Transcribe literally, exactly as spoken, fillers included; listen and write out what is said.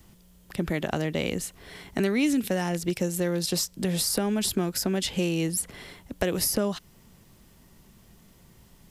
compared to other days. And the reason for that is because there was just, there's so much smoke, so much haze, but it was so